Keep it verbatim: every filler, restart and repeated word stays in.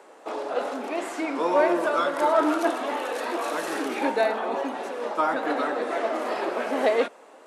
Ist ein bisschen oh, größer danke. geworden. Danke. Für deinen Hund. Danke, danke. Okay.